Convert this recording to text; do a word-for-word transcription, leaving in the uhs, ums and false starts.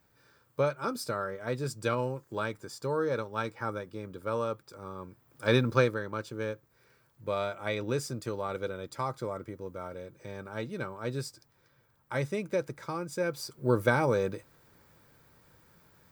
But I'm sorry, I just don't like the story. I don't like how that game developed. Um, I didn't play very much of it, but I listened to a lot of it and I talked to a lot of people about it. And I, you know, I just, I think that the concepts were valid